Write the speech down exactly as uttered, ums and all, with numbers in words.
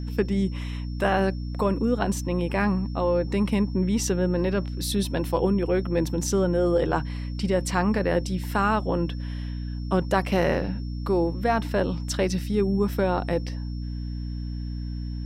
fordi der går en udrensning i gang, og den kan enten vise sig ved, at man netop synes, man får ondt i ryggen, mens man sidder ned, eller de der tanker der, de farer rundt. Og der kan gå i hvert fald tre til fire uger før, at